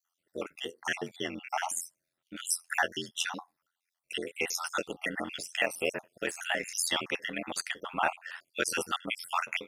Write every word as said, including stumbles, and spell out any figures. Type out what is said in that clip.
porque alguien más nos ha dicho que eso es lo que tenemos que hacer, pues la decisión que tenemos que tomar, pues es lo mejor que